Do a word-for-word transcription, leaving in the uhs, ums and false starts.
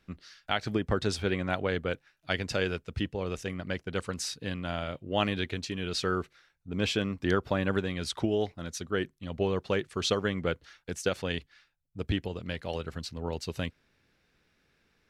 actively participating in that way. But I can tell you that the people are the thing that make the difference in uh, wanting to continue to serve the mission. The airplane, everything is cool, and it's a great, you know, boilerplate for serving, but it's definitely the people that make all the difference in the world. So thank you.